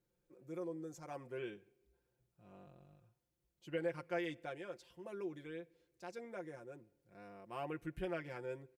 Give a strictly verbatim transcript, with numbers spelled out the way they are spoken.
늘어놓는 사람들 어, 주변에 가까이에 있다면 정말로 우리를 짜증나게 하는 어, 마음을 불편하게 하는